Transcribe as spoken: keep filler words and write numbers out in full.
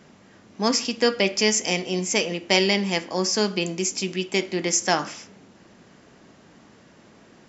mosquito patches and insect repellent have also been distributed to the staff